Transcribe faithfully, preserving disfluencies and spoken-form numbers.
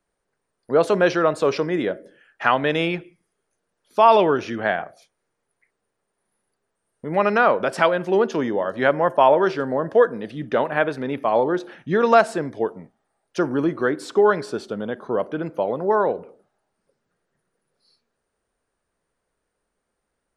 We also measure it on social media. How many followers you have. We want to know. That's how influential you are. If you have more followers, you're more important. If you don't have as many followers, you're less important. It's a really great scoring system in a corrupted and fallen world.